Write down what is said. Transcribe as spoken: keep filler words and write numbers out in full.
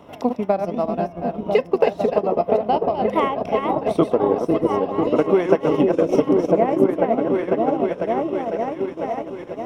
W kuchni bardzo dobre. Dziecku też się podoba, prawda? Powiedz. Tak. Super jest. Brakuje tak na kilka.